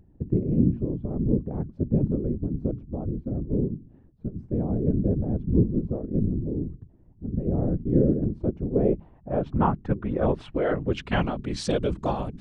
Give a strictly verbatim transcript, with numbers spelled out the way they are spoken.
The angels are moved accidentally when such bodies are moved, since they are in them as movers are in the moved, and they are here in such a way as not to be elsewhere, which cannot be said of God.